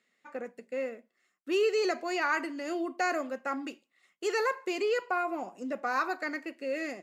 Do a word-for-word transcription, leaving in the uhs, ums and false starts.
பார்க்கறதுக்கு வீதியில போய் ஆடுன்னு விட்டாரு உங்க தம்பி. இதெல்லாம் பெரிய பாவம். இந்த பாவ கணக்குக்கு